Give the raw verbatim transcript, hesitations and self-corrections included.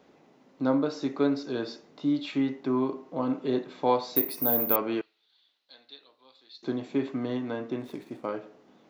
Number sequence is T three two one eight four six nine W and date of birth is twenty Fifth May nineteen sixty five.